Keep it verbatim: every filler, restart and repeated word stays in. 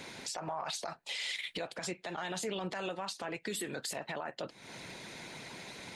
maasta, jotka sitten aina silloin tällöin vastaili kysymykseen, että he laittoivat